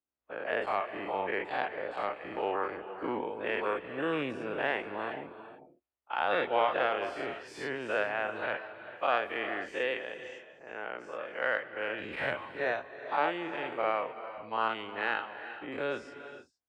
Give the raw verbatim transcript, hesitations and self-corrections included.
A copy of a cat, a copy over in Google. They were millions of bang, like, I like walked out as soon as I had like five figure savings. And I was like, alright, ready to go. Yeah. How do you think about money now? Because